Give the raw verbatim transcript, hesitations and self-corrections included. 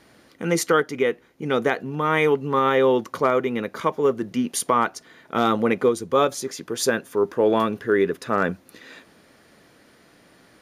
And they start to get, you know, that mild, mild clouding in a couple of the deep spots um, when it goes above sixty percent for a prolonged period of time.